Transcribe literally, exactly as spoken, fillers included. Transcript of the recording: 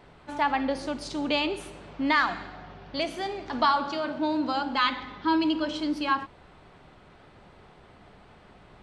must have understood, students. Now listen about your homework, that how many questions you have